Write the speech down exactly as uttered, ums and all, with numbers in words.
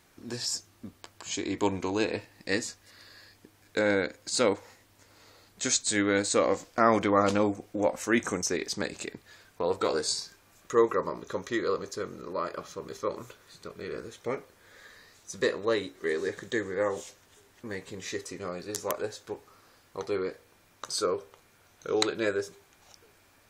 this shitty bundle here is. Uh, so, just to uh, sort of, how do I know what frequency it's making? Well, I've got this program on my computer. Let me turn the light off on my phone. Just don't need it at this point. It's a bit late, really. I could do without making shitty noises like this, but I'll do it. So, I hold it near this